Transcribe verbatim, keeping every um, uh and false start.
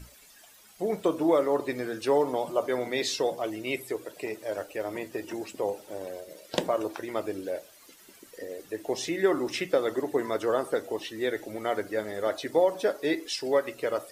Punto due all'ordine del giorno l'abbiamo messo all'inizio perché era chiaramente giusto eh, farlo prima del, eh, del Consiglio, l'uscita dal gruppo di maggioranza del consigliere comunale Diana Iraci Borgia e sua dichiarazione.